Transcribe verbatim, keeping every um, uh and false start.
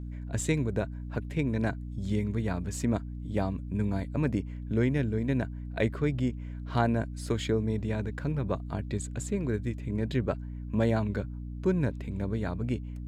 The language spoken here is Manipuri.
ꯑꯁꯦꯡꯕꯗ ꯍꯛꯊꯦꯡꯅꯅ ꯌꯦꯡꯕ ꯌꯥꯕꯁꯤꯃ ꯌꯥꯝ ꯅꯨꯡꯉꯥꯏ ꯑꯃꯗꯤ ꯂꯣꯏꯅ ꯂꯣꯏꯅꯅ ꯑꯩꯈꯣꯏꯒꯤ ꯍꯥꯟꯅ ꯁꯣꯁꯤꯌꯦꯜ ꯃꯦꯗꯤꯌꯥꯗ ꯈꯪꯅꯕ ꯑꯥꯔꯇꯤꯁ ꯑꯁꯦꯡꯕꯗꯗꯤ ꯊꯦꯡꯅꯗ꯭ꯔꯤꯕ ꯃꯌꯥꯝꯒ ꯄꯨꯟꯅ ꯊꯦꯡꯅꯕ ꯌꯥꯕꯒꯤ